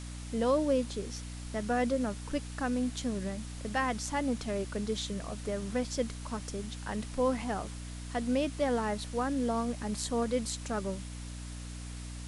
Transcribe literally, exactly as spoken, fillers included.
Low wages, the burden of quick-coming children, the bad sanitary condition of their wretched cottage, and poor health had made their lives one long and sordid struggle.